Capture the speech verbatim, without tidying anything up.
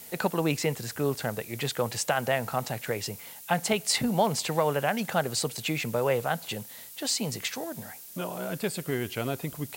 a couple of weeks into the school term that you're just going to stand down contact tracing and take two months to roll out any kind of a substitution by way of antigen just seems extraordinary. No, I disagree with John. I think we